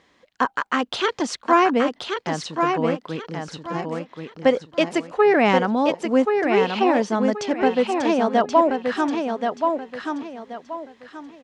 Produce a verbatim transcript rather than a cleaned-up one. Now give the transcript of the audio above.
I, I can't describe it. I can't describe it. Answered the boy, greatly but it's a queer animal it's a with queer three animal hairs on the tip of its tail that won't come. That won't come.